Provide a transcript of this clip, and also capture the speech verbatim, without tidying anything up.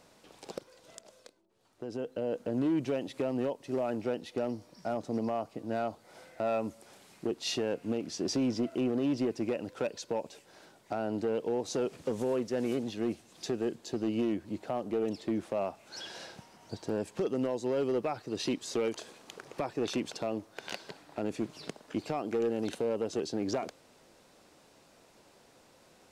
There's a, a, a new drench gun, the Optiline drench gun, out on the market now, um, which uh, makes it easy, even easier to get in the correct spot, and uh, also avoids any injury to the to the U. You can't go in too far. But uh, if you put the nozzle over the back of the sheep's throat, back of the sheep's tongue, and if you you can't go in any further, so it's an exact